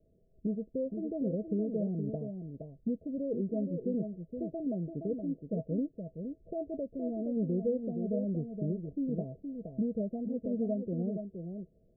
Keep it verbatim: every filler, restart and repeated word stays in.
미국도 행동으로 보여줘야 합니다. 유튜브로 의견 주신 최강만지고 청취자 등 트럼프 대통령은 노벨상에 대한 욕심이 큽니다. 미 대선 활동 기간 동안